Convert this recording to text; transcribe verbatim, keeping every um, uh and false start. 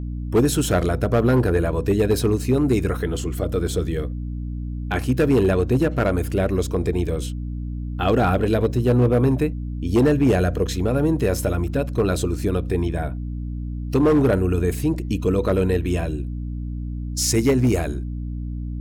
Puedes usar la tapa blanca de la botella de solución de hidrógeno sulfato de sodio. Agita bien la botella para mezclar los contenidos. Ahora abre la botella nuevamente y llena el vial aproximadamente hasta la mitad con la solución obtenida. Toma un gránulo de zinc y colócalo en el vial. Sella el vial.